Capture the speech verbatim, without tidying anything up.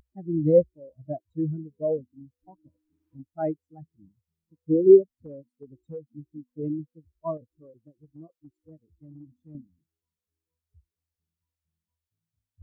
having therefore about two hundred dollars in his pocket, and trade slackening, peculiar purse with a terseness and fairness of oratory that would not discredit General Sherman.